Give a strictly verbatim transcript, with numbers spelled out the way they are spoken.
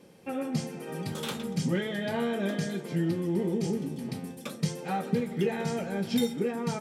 Great attitude. I pick it out, I shook it out.